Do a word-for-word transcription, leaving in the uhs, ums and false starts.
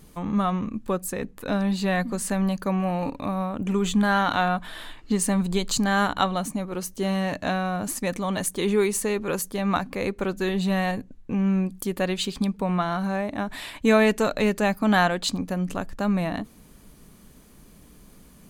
Mám pocit, že jako jsem někomu dlužná a že jsem vděčná a vlastně prostě světlo nestěžuj si, prostě makej, protože ti tady všichni pomáhají. A jo, je to, je to jako náročný, ten tlak tam je.